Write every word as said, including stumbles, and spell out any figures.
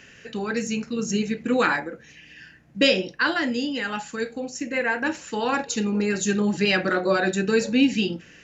setores, inclusive para o agro. Bem, a Laninha ela foi considerada forte no mês de novembro agora de dois mil e vinte.